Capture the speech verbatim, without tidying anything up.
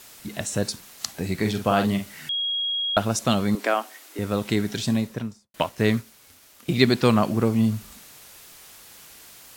Asset, takže každopádně tahle ta novinka je velký vytržený trn z paty. I kdyby to na úrovni